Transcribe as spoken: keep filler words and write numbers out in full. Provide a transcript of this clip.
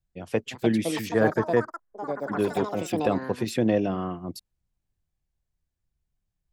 Et en fait, tu En peux fait, tu lui peux lui suggérer suggérer peut-être peut-être de de de de consulter un professionnel. professionnel, un un psy